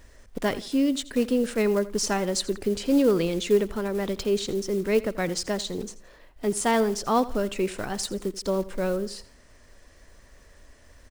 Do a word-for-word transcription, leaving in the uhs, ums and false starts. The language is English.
But that huge, creaking framework beside us would continually intrude upon our meditations and break up our discussions, and silence all poetry for us with its dull prose.